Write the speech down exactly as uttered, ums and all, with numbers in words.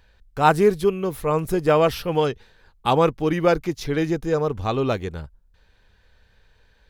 কাজের জন্য ফ্রান্সে যাওয়ার সময় আমার পরিবারকে ছেড়ে যেতে আমার ভালো লাগে না।